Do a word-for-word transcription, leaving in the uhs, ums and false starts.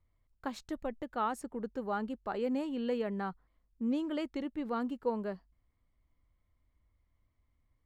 கஷ்டப்பட்டு காசு குடுத்து வாங்கி பயனே இல்லை அண்ணா. நீங்களே திருப்பி வாங்கிக்கோங்க.